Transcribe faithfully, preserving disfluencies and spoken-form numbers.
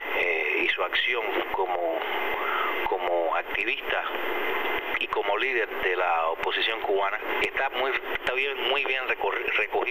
eh, y su acción como, como activista y como líder de la oposición cubana está muy, está bien, muy bien recogido